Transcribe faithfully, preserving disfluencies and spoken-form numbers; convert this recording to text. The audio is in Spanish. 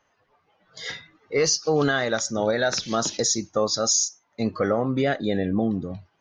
Es una de las novelas más exitosas en Colombia y en el mundo.